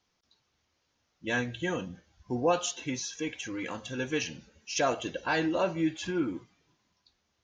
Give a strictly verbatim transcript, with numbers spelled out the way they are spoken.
Yang Yun, who watched his victory on television, shouted I love you too!